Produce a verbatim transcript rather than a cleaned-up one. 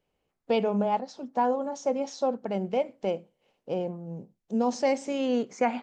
pero me ha resultado una serie sorprendente. Em, no sé si, si has